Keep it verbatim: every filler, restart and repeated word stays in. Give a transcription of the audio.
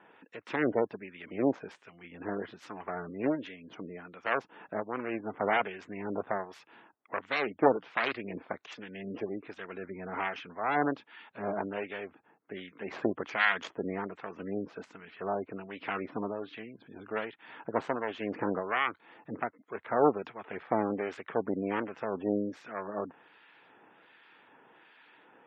it turns out to be the immune system. We inherited some of our immune genes from Neanderthals. Uh, one reason for that is Neanderthals were very good at fighting infection and injury because they were living in a harsh environment, uh, and they gave the, they supercharged the Neanderthals' immune system, if you like, and then we carry some of those genes, which is great. Because some of those genes can go wrong. In fact, with COVID, what they found is it could be Neanderthal genes or, or